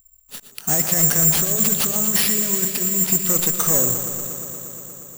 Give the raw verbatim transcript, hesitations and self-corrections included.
I can control the drum machine with the M I P I protocol.